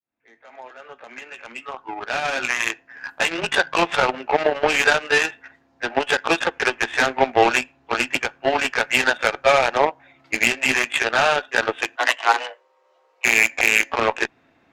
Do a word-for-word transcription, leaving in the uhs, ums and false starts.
Estamos hablando también de caminos rurales, hay muchas cosas, un combo muy grande de muchas cosas, pero que sean con políticas públicas bien acertadas, ¿no? Y bien direccionadas hacia los sectores que, que con los que